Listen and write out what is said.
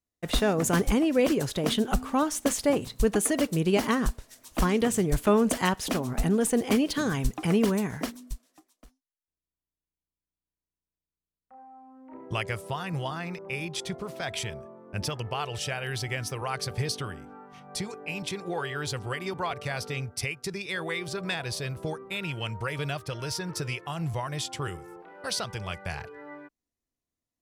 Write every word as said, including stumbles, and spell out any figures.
Shows on any radio station across the state with the Civic Media app. Find us in your phone's app store and listen anytime, anywhere. Like a fine wine aged to perfection until the bottle shatters against the rocks of history, two ancient warriors of radio broadcasting take to the airwaves of Madison for anyone brave enough to listen to the unvarnished truth, or something like that.